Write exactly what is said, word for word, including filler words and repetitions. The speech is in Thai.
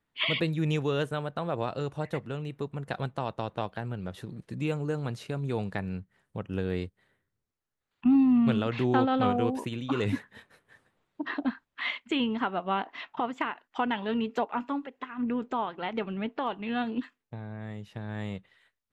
มันเป็นยูนิเวอร์สนะมันต้องแบบว่าเออพอจบเรื่องนี้ปุ๊บมันกะมันต่อต่อต่อกันเหมือนแบบชุเรื่องเรื่องมันเชื่อมโยงกันหมดเลยอืมเหมือนเราดูแล้วแล้วแล้ว เหมือนเราดูซีรีส์เลย จริงค่ะแบบว่าพอฉากพอหนังเรื่องนี้จบอ้าวต้องไปตามดูต่ออีกแล้วเดี๋ยวมันไม่ต่อเนื่อง ใช่ใช่